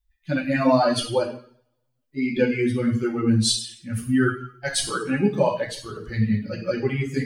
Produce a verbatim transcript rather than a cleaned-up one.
kind of analyze what A E W is going for their women's, you know, from your expert, and I will call it expert opinion. Like, like, what do you think